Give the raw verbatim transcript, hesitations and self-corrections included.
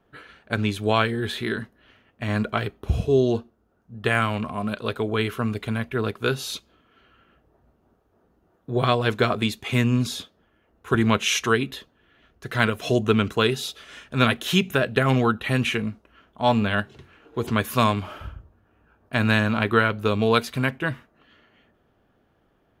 and these wires here, and I pull down on it, like away from the connector like this, while I've got these pins pretty much straight to kind of hold them in place. And then I keep that downward tension on there with my thumb. And then I grab the Molex connector